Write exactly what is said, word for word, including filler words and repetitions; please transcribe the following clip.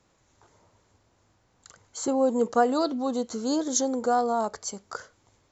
сегодня полет будет virgin galactic